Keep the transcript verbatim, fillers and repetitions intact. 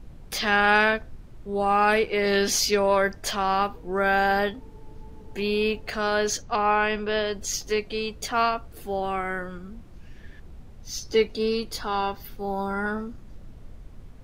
Tag, why is your top red? Because I'm in sticky top form. Sticky top form.